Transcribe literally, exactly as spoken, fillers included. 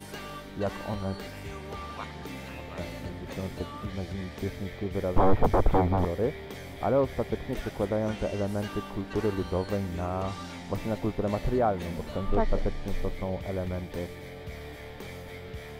jak one te imaginiczne wyrażają się poprzez wzory, ale ostatecznie przekładają te elementy kultury ludowej na właśnie na kulturę materialną, bo w końcu tak ostatecznie to są elementy